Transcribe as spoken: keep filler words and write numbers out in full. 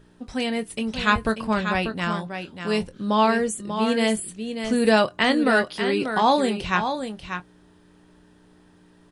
Planets in Planets Capricorn, in Capricorn right, now, right now with Mars, with Mars Venus, Venus, Pluto, and Pluto Mercury, and Mercury all in Cap. All in Cap-